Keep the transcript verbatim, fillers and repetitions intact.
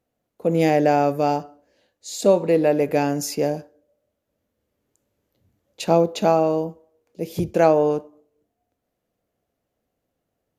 Kunialava sobre la elegancia. Chao, chao, lejitraot.